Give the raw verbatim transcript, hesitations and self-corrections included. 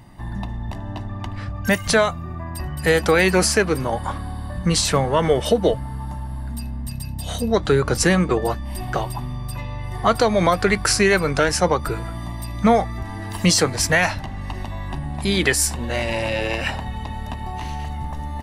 めっちゃ、えっと、エイドセブンのミッションはもうほぼ、ほぼというか全部終わった。あとはもうマトリックスイレブン大砂漠のミッションですね。いいですね。